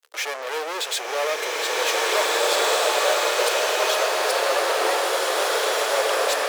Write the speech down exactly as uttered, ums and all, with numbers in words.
José Moreues aseguraba que desde los